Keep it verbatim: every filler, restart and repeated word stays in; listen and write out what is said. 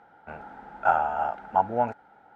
เอ่อมะม่วง